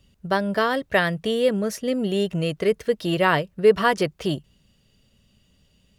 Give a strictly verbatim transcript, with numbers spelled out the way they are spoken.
बंगाल प्रांतीय मुस्लिम लीग नेतृत्व की राय विभाजित थी।